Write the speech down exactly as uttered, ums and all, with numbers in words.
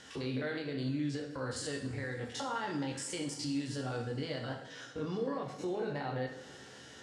where you're only going to use it for a certain period of time, makes sense to use it over there. But the more I've thought about it,